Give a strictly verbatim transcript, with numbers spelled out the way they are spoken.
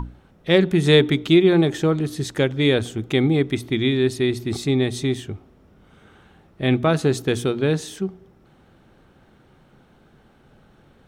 Έλπιζε επί Κύριον εξ όλης της καρδίας σου και μη επιστηρίζεσαι εις τη σύνεσή σου. Εν πάσες τες οδές σου